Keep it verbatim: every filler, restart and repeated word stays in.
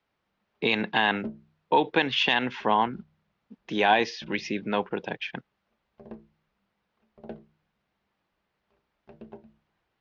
In an open chanfron, the eyes receive no protection.